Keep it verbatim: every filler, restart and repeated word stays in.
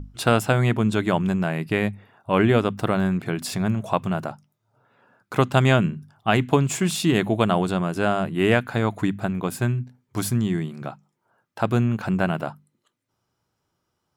차 사용해 본 적이 없는 나에게 얼리 어댑터라는 별칭은 과분하다. 그렇다면 아이폰 출시 예고가 나오자마자 예약하여 구입한 것은 무슨 이유인가? 답은 간단하다.